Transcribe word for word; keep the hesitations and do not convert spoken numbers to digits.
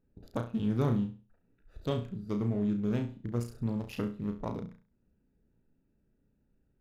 W takiej niedoli wtrącił za dumą jednoręki i westchnął na wszelki wypadek.